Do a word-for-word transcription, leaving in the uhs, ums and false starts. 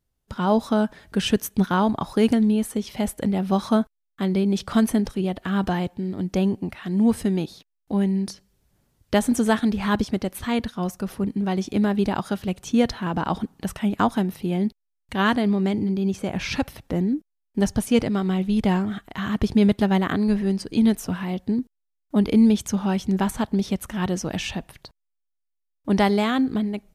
brauche geschützten Raum auch regelmäßig fest in der Woche, an denen ich konzentriert arbeiten und denken kann, nur für mich. Und das sind so Sachen, die habe ich mit der Zeit rausgefunden, weil ich immer wieder auch reflektiert habe. Auch, das kann ich auch empfehlen. Gerade in Momenten, in denen ich sehr erschöpft bin, und das passiert immer mal wieder, habe ich mir mittlerweile angewöhnt, so innezuhalten und in mich zu horchen, was hat mich jetzt gerade so erschöpft. Und da lernt man eine